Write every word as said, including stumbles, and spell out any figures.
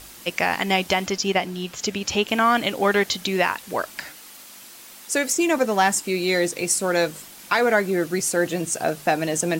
like a, an identity that needs to be taken on in order to do that work. So we've seen over the last few years a sort of, I would argue, a resurgence of feminism and